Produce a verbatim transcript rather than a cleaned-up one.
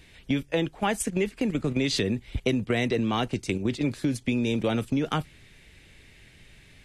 You've earned quite significant recognition in brand and marketing, which includes being named one of New Africa